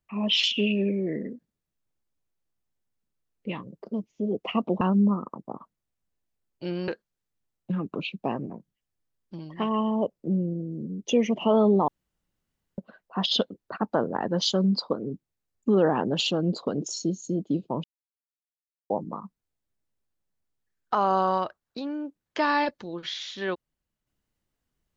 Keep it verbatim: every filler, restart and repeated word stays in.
它是两个字，它不斑马吧？嗯它不是斑马，它嗯，嗯，就是说它的老，它生它本来的生存自然的生存栖息地方是我吗？呃，应该不是，